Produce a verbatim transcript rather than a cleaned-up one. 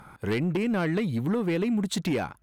ரெண்டே நாள்ல இவ்ளோ வேலை முடிச்சிட்டியா?